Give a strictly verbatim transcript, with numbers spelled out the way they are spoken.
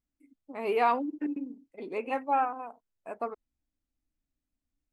هي عموما الإجابة. طب